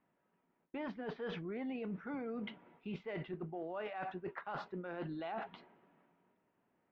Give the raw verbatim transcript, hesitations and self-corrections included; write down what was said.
"Business has really improved," he said to the boy after the customer had left.